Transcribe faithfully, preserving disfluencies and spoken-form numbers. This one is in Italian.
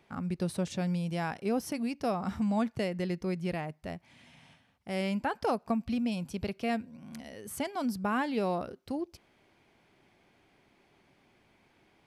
ambito social media e ho seguito molte delle tue dirette. Eh, intanto complimenti, perché se non sbaglio tu